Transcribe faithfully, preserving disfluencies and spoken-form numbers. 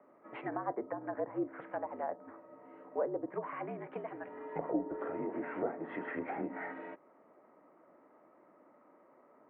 احنا ما عاد قدامنا غير هي الفرصه لعلاقتنا، والا بتروح علينا كل عمرنا. مفروض تتخيلي شو رح يصير فيكي